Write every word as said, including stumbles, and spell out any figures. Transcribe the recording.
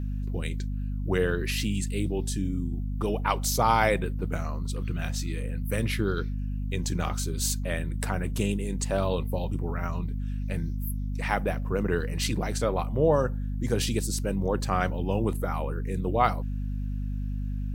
point where she's able to go outside the bounds of Demacia and venture into Noxus and kind of gain intel and follow people around and have that perimeter. And she likes that a lot more because she gets to spend more time alone with Valor in the wild.